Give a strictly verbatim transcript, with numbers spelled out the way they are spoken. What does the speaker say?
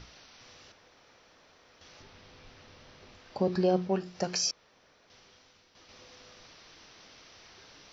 Кот Леопольд такси.